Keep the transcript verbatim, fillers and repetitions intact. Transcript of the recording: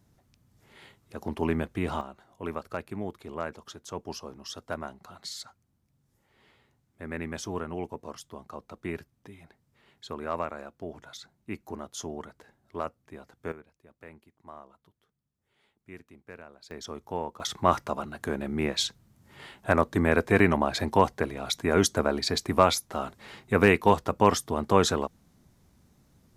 Ja kun tulimme pihaan, olivat kaikki muutkin laitokset sopusoinnussa tämän kanssa. Me menimme suuren ulkoporstuan kautta pirttiin. Se oli avara ja puhdas, ikkunat suuret, lattiat, pöydät ja penkit maalatut. Pirtin perällä seisoi kookas, mahtavan näköinen mies. Hän otti meidät erinomaisen kohteliaasti ja ystävällisesti vastaan ja vei kohta porstuan toisella